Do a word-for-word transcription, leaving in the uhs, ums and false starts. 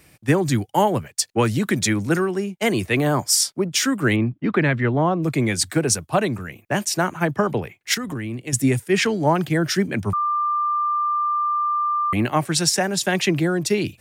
They'll do all of it, while you can do literally anything else. With TruGreen, you can have your lawn looking as good as a putting green. That's not hyperbole. TruGreen is the official lawn care treatment provider. Offers a satisfaction guarantee.